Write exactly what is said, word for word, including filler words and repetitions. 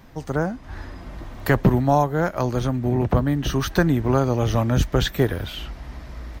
L'altre, que promoga el desenvolupament sostenible de les zones pesqueres.